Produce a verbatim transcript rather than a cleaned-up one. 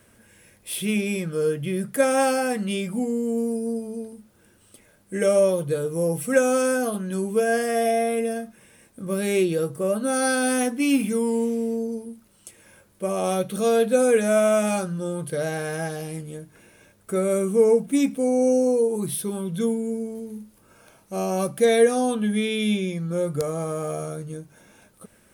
Cime du Canigou, lors de vos fleurs nouvelles, brille comme un bijou, pâtre de la montagne, que vos pipeaux sont doux. Ah, quel ennui me gagne